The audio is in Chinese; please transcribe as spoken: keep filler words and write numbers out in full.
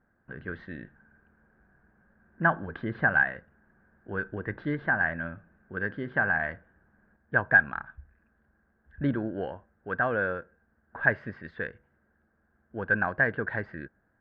呃，就是那我接下来我我的接下来呢，我的接下来要干嘛？例如我我到了快四十岁，我的脑袋就开始